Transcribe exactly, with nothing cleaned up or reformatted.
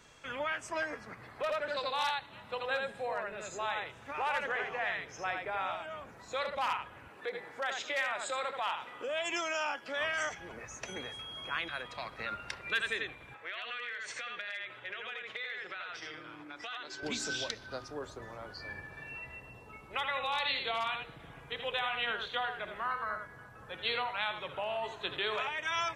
Wesley! Look, there's a lot to live for in this life. A lot of great things, like uh, soda pop. Big fresh can of soda pop. They do not care. Give me this, give me this. I know how to talk to him. Listen, we all know you're a scumbag and nobody cares about you. That's, that's, worse, than what, that's worse than what I was saying. I'm not gonna lie to you, Don. People down here are starting to murmur that you don't have the balls to do it. I know.